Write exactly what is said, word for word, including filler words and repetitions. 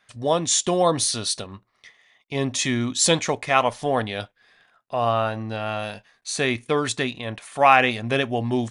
one storm system into Central California on, uh, say, Thursday and Friday, and then it will move